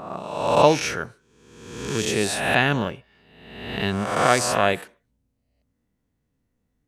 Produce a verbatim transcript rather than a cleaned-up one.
culture, which is family, and Christ-like